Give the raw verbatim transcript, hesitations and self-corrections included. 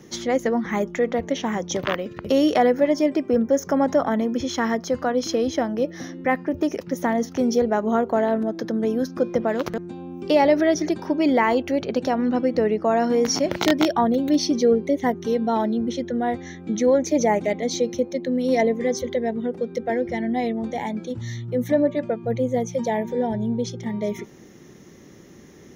Moisturise এবং hydrate রাখতে সাহায্য করে। এই অ্যালোভেরা জেলটি পিম্পলস কমাতে অনেক বেশি সাহায্য করে, সেই সঙ্গে প্রাকৃতিক একটা সানস্ক্রিন জেল ব্যবহার করার মতো তোমরা ইউজ করতে পারো। এই অ্যালোভেরা জেলটি খুবই লাইট ওয়েট, এটা কেমনভাবে তৈরি করা হয়েছে, যদি অনেক বেশি জ্বলতে থাকে বা অনেক বেশি তোমার জ্বলছে জায়গাটা, সেক্ষেত্রে তুমি এই অ্যালোভেরা জেলটা ব্যবহার করতে পারো, কেননা এর মধ্যে অ্যান্টি ইনফ্লামেটরি প্রপার্টিজ আছে, যার ফলে অনেক বেশি ঠান্ডা এফেক্ট